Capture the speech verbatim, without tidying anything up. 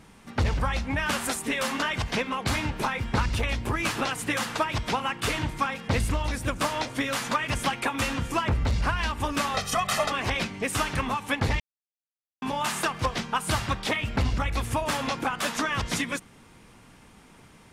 And right now it's a steel knife in my windpipe. I can't breathe, but I still fight while I can fight. As long as the wrong feels right, it's like I'm in flight. High off of love, drunk from my hate. It's like I'm huffing pain. The more I suffer, I suffocate. Right before I'm about to drown, she was